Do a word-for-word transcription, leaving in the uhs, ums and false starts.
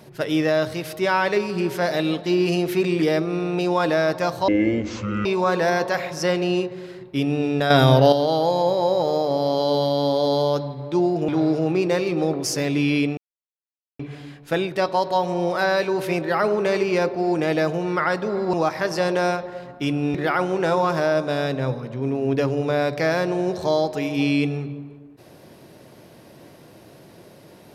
فإذا خفت عليه فألقيه في اليم ولا تخافي ولا تحزني إنا رادوه من المرسلين فالتقطه آل فرعون ليكون لهم عدوا وحزنا إن فرعون وهامان وجنودهما كانوا خاطئين